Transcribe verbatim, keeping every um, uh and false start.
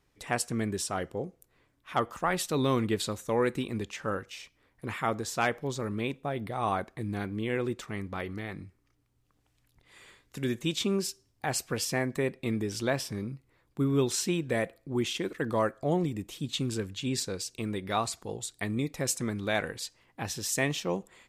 Testament disciple, how Christ alone gives authority in the church, and how disciples are made by God and not merely trained by men. Through the teachings as presented in this lesson, we will see that we should regard only the teachings of Jesus in the Gospels and New Testament letters as essential